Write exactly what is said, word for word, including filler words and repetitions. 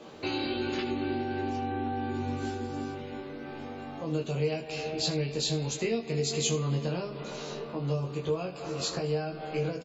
Ondotorriak izan gaitezen guztiok, elizkizun honetara, ondokituak, Bizkaia irrati.